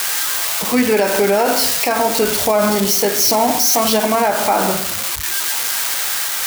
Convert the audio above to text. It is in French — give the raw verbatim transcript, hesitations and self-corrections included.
Rue de la Pelote, quarante-trois mille sept cents Saint-Germain-la-Prade.